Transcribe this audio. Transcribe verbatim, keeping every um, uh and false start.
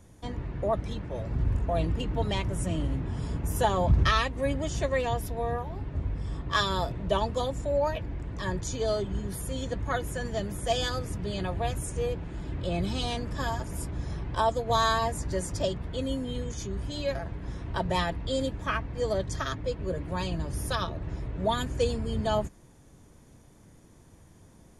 or People, or in People magazine. So I agree with Sherelle Swirl. Uh, don't go for it until you see the person themselves being arrested in handcuffs. Otherwise, just take any news you hear about any popular topic with a grain of salt. One thing we know